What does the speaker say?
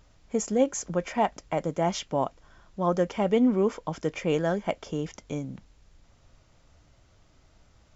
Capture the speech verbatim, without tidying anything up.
his legs were trapped at the dashboard while the cabin roof of the trailer had caved in